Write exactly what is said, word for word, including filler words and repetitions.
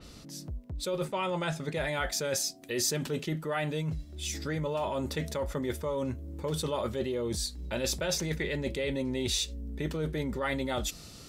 So the final method for getting access is simply keep grinding, stream a lot on TikTok from your phone, post a lot of videos, and especially if you're in the gaming niche, people who've been grinding out